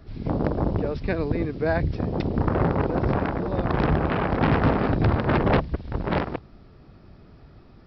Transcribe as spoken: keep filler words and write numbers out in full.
Gal's kind of leaning back to let some blow.